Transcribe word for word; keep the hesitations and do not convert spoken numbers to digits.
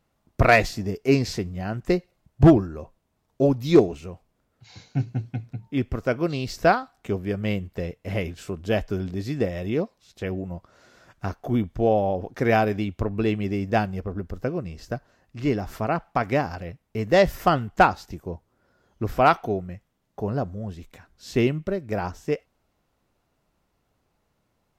preside e insegnante, bullo, odioso. Il protagonista, che ovviamente è il soggetto del desiderio, se c'è uno a cui può creare dei problemi e dei danni è proprio il protagonista, gliela farà pagare ed è fantastico. Lo farà come? Con la musica, sempre grazie